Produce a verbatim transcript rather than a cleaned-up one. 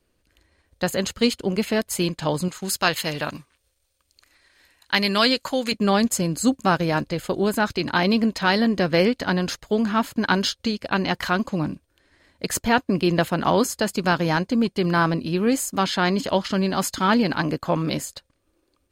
Das entspricht ungefähr zehntausend Fußballfeldern. Eine neue Covid neunzehn Subvariante verursacht in einigen Teilen der Welt einen sprunghaften Anstieg an Erkrankungen. Experten gehen davon aus, dass die Variante mit dem Namen Eris wahrscheinlich auch schon in Australien angekommen ist.